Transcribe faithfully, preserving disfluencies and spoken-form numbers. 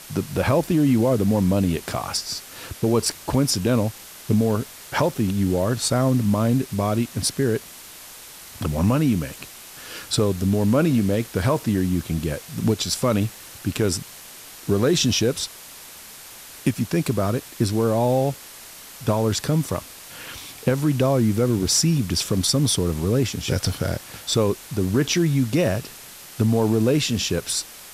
the, the healthier you are, the more money it costs. But what's coincidental, the more healthy you are, sound mind, body, and spirit, the more money you make. So the more money you make, the healthier you can get, which is funny because relationships, if you think about it, is where all dollars come from. Every dollar you've ever received is from some sort of relationship. That's a fact. So the richer you get, the more relationships